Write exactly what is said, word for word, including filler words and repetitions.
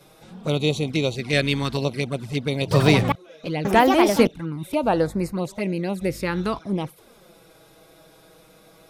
pues no tiene sentido, así que animo a todos que participen estos días. El alcalde se pronunciaba en los mismos términos deseando una